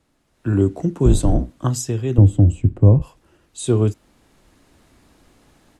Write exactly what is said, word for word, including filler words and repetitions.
Le composant inséré dans son support se retire